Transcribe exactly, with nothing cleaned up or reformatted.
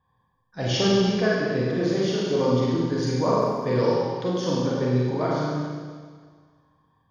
Això indica que té tres eixos de longitud desigual, però tots són perpendiculars en.